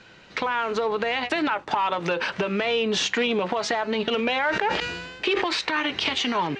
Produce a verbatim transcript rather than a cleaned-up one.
Clowns over there, they're not part of the, the mainstream of what's happening in America. People started catching on.